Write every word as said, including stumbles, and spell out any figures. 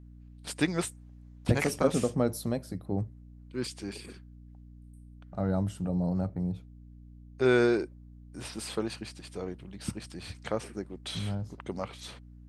Das Ding ist, Texas wollte doch mal zu Mexiko. Richtig. Aber wir haben bestimmt auch mal unabhängig. Äh, es ist völlig richtig, David. Du liegst richtig. Krass, sehr gut. Nice. Gut gemacht.